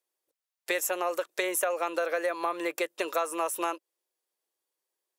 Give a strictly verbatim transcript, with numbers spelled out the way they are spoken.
Персоналдык пенсия алгандарга эле мамлекеттин казынасынан